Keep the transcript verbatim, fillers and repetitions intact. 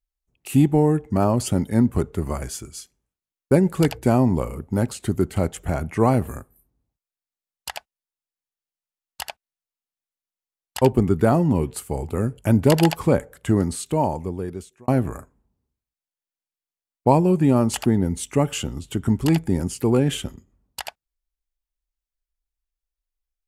Keyboard, mouse, and input devices. Then click Download next to the touchpad driver. Open the Downloads folder and double-click to install the latest driver. Follow the on-screen instructions to complete the installation.